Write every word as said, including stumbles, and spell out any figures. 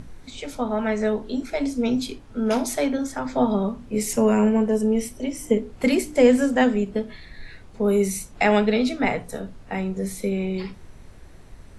de forró, mas eu infelizmente não sei dançar forró. Isso é uma das minhas trice- tristezas da vida, pois é uma grande meta ainda ser